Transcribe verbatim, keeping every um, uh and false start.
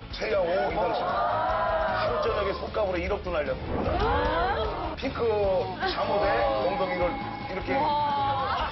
최영호, 이강식. 하루 저녁에 속값으로 일억도 날렸고. 핑크 잠옷에 엉덩이를 이렇게